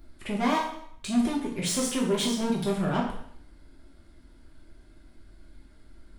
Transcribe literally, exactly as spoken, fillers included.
After that, do you think that your sister wishes me to give her up?